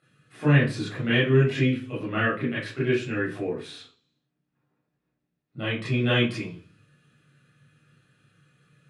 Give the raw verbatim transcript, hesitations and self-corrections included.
France is Commander-in-Chief of American Expeditionary Force. nineteen nineteen.